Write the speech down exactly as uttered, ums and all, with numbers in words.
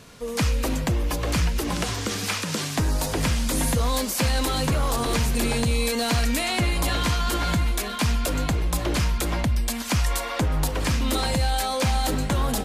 Солнце мое, взгляни на меня. Моя ладонь